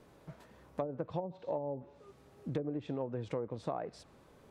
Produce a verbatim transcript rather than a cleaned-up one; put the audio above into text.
but at the cost of demolition of the historical sites.